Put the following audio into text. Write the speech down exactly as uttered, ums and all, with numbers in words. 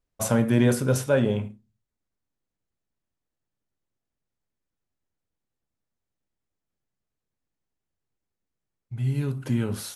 Nossa, é o endereço dessa daí, hein? Meu Deus.